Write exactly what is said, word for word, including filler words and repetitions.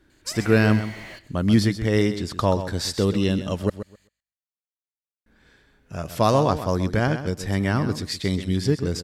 Instagram. My music page is called Custodian of Rap. Uh, follow, I follow you back. Let's hang out. Let's exchange music. Let's